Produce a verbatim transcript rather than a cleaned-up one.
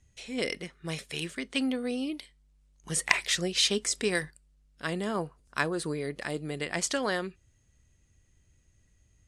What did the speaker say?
Kid, my favorite thing to read was actually Shakespeare. I know, I was weird, I admit it. I still am.